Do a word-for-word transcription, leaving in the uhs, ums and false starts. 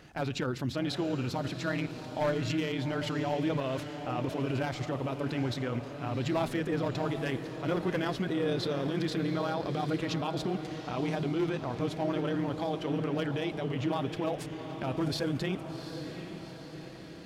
as a church, from Sunday school to discipleship training, R As, G As, nursery, all the above, uh, before the disaster struck about thirteen weeks ago. Uh, but July fifth is our target date. Another quick announcement is uh, Lindsay sent an email out about Vacation Bible School. Uh, we had to move it or postpone it, whatever you want to call it, to a little bit of a later date. That will be July the twelfth uh, through the seventeenth.